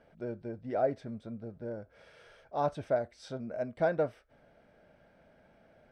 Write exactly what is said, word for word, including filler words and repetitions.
the, the, the items and the, the artifacts and, and kind of